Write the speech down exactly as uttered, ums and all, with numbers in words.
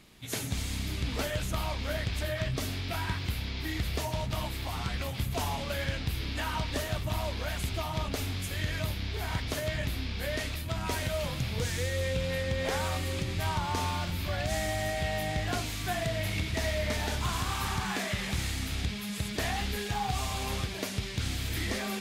Resurrected back before the final falling. I'll never rest until I can make my own way. I'm not afraid of fading. I stand alone in